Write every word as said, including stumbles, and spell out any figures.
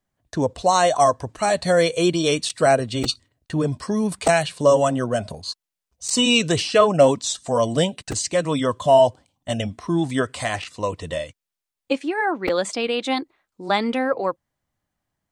to apply our proprietary eighty-eight strategies to improve cash flow on your rentals. See the show notes for a link to schedule your call and improve your cash flow today. If you're a real estate agent, lender, or